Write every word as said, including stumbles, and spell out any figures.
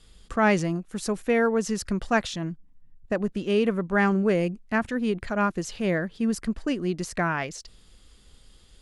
prizing, for so fair was his complexion, that with the aid of a brown wig, after he had cut off his hair, he was completely disguised.